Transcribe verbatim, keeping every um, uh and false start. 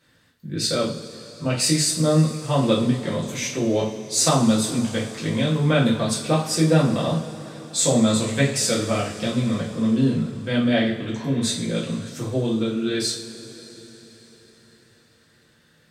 Det vill säga, marxismen handlade mycket om att förstå samhällsutvecklingen och människans plats i denna som en sorts växelverkan inom ekonomin. Vem äger produktionsmedlen? Förhåller det